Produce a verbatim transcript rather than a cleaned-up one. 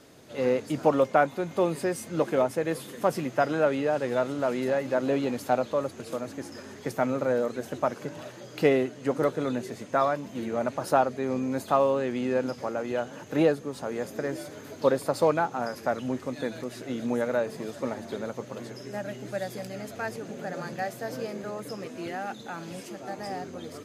Eh, y por lo tanto, entonces, lo que va a hacer es facilitarle la vida, alegrarle la vida y darle bienestar a todas las personas que, que están alrededor de este parque, que yo creo que lo necesitaban y van a pasar de un estado de vida en el cual había riesgos, había estrés por esta zona, a estar muy contentos y muy agradecidos con la gestión de la corporación. La recuperación del espacio, Bucaramanga está siendo sometida a mucha tala de árboles.